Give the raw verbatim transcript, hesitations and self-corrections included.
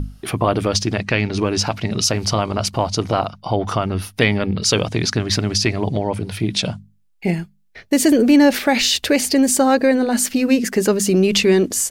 for biodiversity net gain as well is happening at the same time, and that's part of that whole kind of thing. And so I think it's going to be something we're seeing a lot more of in the future. Yeah. This hasn't been a fresh twist in the saga in the last few weeks, because obviously nutrients